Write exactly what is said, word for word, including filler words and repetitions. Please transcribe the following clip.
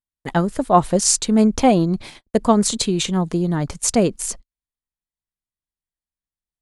an oath of office to maintain the Constitution of the United States.